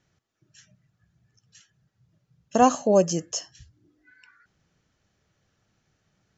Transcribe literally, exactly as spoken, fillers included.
проходит